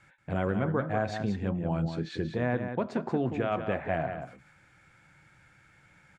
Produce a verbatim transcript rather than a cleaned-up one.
And I remember asking him once, I said, Dad, what's a cool job to have?